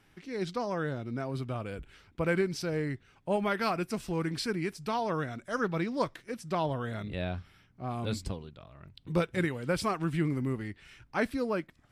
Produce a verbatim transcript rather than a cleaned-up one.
Like, yeah, it's Dalaran, and that was about it. But I didn't say, oh my god, it's a floating city. It's Dalaran. Everybody, look, it's Dalaran. Yeah, um, that's totally Dalaran. But anyway, that's not reviewing the movie. I feel like